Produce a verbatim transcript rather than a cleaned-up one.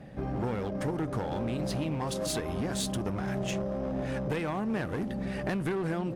Royal protocol means he must say yes to the match. They are married, and Wilhelm